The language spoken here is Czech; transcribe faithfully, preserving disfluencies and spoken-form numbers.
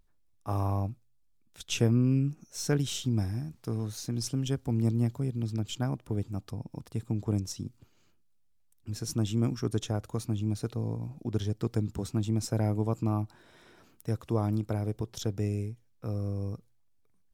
A v čem se lišíme, to si myslím, že je poměrně jako jednoznačná odpověď na to od těch konkurencí. My se snažíme už od začátku a snažíme se to udržet to tempo, snažíme se reagovat na ty aktuální právě potřeby uh,